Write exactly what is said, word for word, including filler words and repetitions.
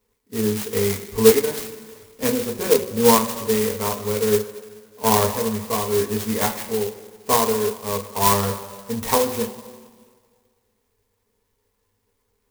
is a polygamist, and there's a bit of nuance today about whether our Heavenly Father is the actual Father of our intelligent